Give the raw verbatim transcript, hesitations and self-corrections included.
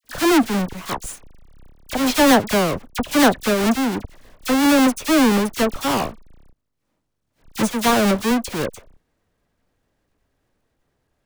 coming from me perhaps. But I shall not go, I cannot go indeed, for your name is Tim and may still call. Missus Allen agreed to it.